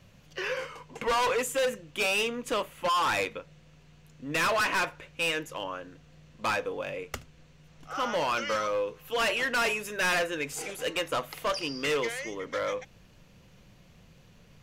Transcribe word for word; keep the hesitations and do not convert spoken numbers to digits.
Bro, it says game to five. Now I have pants on, by the way. Come uh, on, yeah. bro. Flight, you're not using that as an excuse against a fucking middle okay. schooler, bro.